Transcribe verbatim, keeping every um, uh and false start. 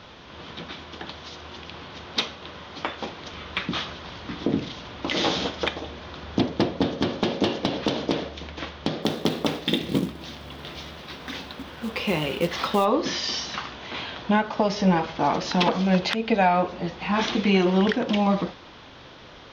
Okay, it's close. Not close enough though, so I'm going to take it out. It has to be a little bit more of a